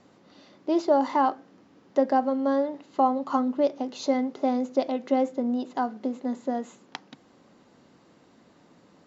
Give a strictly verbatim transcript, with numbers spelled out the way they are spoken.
This will help the government form concrete action plans that address the needs of businesses.